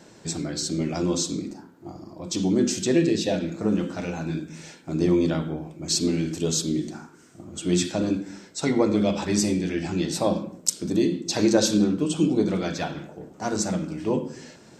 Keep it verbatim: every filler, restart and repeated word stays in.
그래서 말씀을 나누었습니다. 어찌 보면 주제를 제시하는 그런 역할을 하는 내용이라고 말씀을 드렸습니다. 외식하는 서기관들과 바리새인들을 향해서 그들이 자기 자신들도 천국에 들어가지 않고 다른 사람들도